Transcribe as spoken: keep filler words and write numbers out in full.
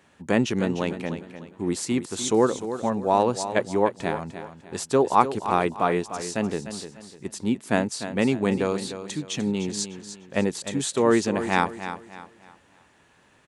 Benjamin Lincoln, who received the sword of Cornwallis at Yorktown, is still occupied by his descendants. Its neat fence, many windows, two chimneys, and its two stories and a half